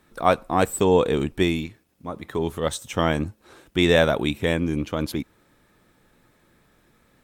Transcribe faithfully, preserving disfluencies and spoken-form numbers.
I, I thought it would be might be cool for us to try and be there that weekend and try and speak